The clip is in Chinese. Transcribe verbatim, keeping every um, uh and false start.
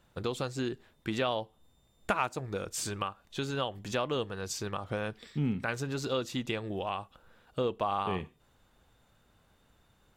都算是比较大众的尺码，就是那种比较热门的尺码，可能男生就是 二七点五 啊、二八啊。